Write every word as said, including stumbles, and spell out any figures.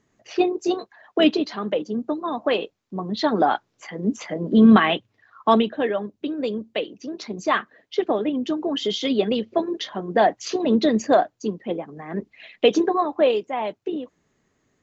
天津为这场北京冬奥会蒙上了层层阴霾。奥密克戎濒临北京城下，是否令中共实施严厉封城的清零政策进退两难？北京冬奥会在闭